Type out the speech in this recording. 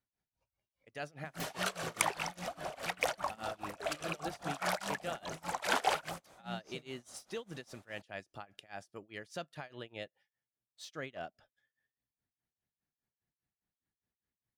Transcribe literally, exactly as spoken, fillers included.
It doesn't have to be um, even though this week it does. Uh, it is still the Disenfranchised Podcast, but we are subtitling it straight up.